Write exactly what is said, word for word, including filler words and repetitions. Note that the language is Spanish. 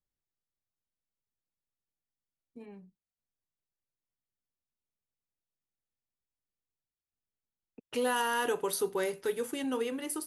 Mm. Claro, por supuesto. Yo fui en noviembre, eso